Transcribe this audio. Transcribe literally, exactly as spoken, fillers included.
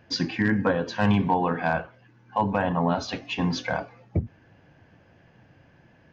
secured by a tiny bowler hat, held by an elastic chin strap.